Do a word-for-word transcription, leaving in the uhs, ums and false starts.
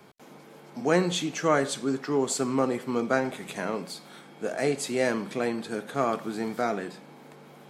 When she tried to withdraw some money from a bank account, the A T M claimed her card was invalid.